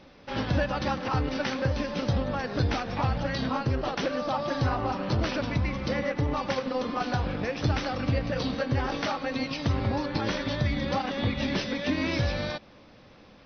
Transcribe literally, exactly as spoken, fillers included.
Selber ganz hart, es ist ein bisschen zu super, es ist das Vater in Hangen, das ist auf den Lava. Kuşa biti, ele buna bol normala. Eştadar rüyete uzun ne hastamen hiç.